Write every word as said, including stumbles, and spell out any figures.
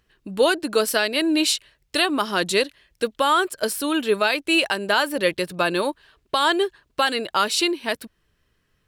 بودھ گۄسانین نِش ترٛےٚ مہاجر تہٕ پانٛژھ اصوٗل رِوایتی اندازٕ رٔٹِتھ بنٛیوٚو پانہٕ پنٕنۍ آشِنۍ ہٮ۪تھ۔